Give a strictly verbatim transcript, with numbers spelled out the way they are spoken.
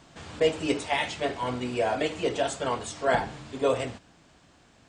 make the attachment on the, uh, make the adjustment on the strap to go ahead and